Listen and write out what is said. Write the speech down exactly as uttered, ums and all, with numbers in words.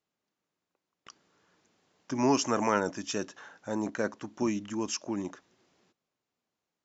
ты можешь нормально отвечать а не как тупой идиот школьник